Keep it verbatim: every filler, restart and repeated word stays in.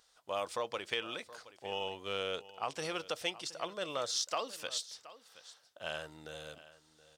var frábær í feluleik og uh, aldrei hefur þetta fengist almennilega staðfest en uh,